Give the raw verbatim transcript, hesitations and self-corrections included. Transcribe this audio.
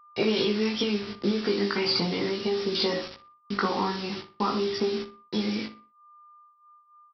If I can repeat the question, and I guess we just go on with what we think in it.